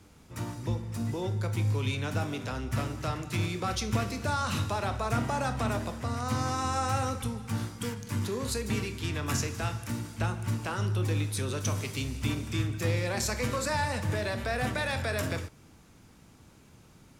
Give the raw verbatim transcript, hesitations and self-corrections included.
Bocca piccolina, dammi tan tan tan, ti baci in quantità, para para para para papà. Tu, tu, tu sei birichina ma sei ta, ta, tanto deliziosa, ciò che ti, ti, ti interessa che cos'è? Pere, pere, pere, pere, pere.